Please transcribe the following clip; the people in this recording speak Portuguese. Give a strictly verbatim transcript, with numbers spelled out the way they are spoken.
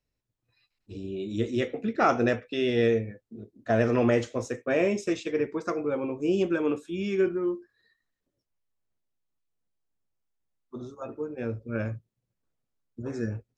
E, e é complicado, né? Porque a galera não mede consequência e chega depois, tá com problema no rim, problema no fígado, tudo zoado por dentro, é. Pois é.